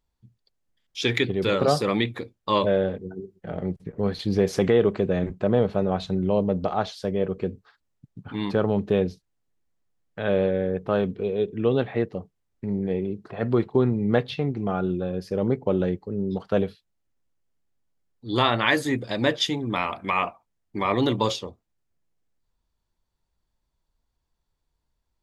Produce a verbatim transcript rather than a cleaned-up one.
شركة آه، كليوباترا. سيراميك اه. آه يعني مش زي السجاير وكده يعني. تمام يا فندم، عشان اللي هو ما تبقعش سجاير وكده. امم اختيار ممتاز. آه طيب، آه، لون الحيطة، م- تحبوا يكون ماتشنج مع السيراميك ولا يكون مختلف؟ لا انا عايزه يبقى ماتشنج مع مع مع لون البشرة.